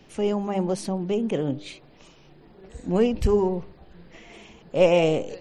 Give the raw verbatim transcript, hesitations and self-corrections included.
Foi uma emoção bem grande. Muito... É,